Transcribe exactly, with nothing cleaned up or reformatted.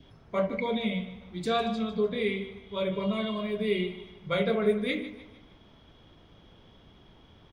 పట్టుకొని విచారించడంతోటి వారి పన్నాగం అనేది బయటపడింది.